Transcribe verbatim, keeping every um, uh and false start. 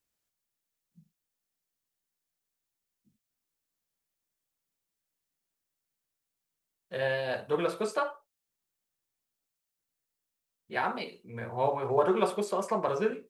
آه دوجلاس كوستا. يا عمي م- هو هو دوجلاس كوستا اصلا برازيلي.